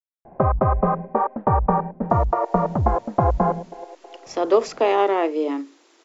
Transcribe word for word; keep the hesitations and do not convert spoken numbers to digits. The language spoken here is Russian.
Садовская Аравия.